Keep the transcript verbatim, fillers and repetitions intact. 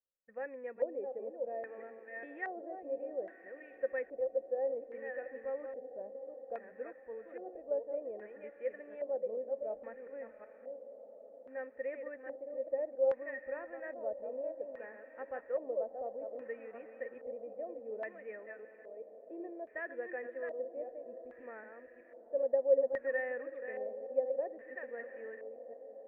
Два меня более чем устраивало, и я уже смирилась, что пойти по специальности никак не получится, как вдруг получила приглашение на собеседование в одну из управ Москвы. Нам требуется секретарь главы управы на два-три месяца, а потом мы вас повысим до юриста и переведем в юротдел. Именно так заканчивался текст их письма. Самодовольно потирая ручками, я с радостью согласилась.